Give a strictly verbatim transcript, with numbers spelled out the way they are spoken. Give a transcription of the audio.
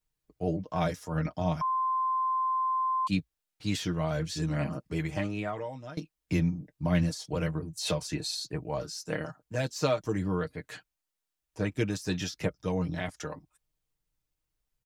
old eye for an eye. He, he survives in a, maybe hanging out all night in minus whatever Celsius it was there. That's uh, pretty horrific. Thank goodness they just kept going after him.